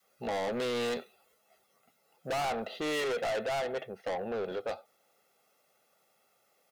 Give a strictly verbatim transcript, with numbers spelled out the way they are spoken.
หมอมีบ้านที่รายได้ไม่ถึงสองหมื่นหรือเปล่า